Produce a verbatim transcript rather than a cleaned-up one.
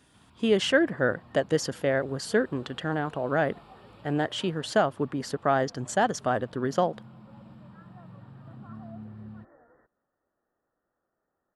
He assured her that this affair was certain to turn out all right, and that she herself would be surprised and satisfied at the result.